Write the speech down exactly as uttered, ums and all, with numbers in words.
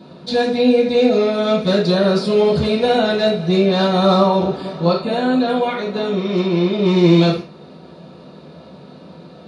شديد فجاسوا خلال الديار وكان وعدا مفعولا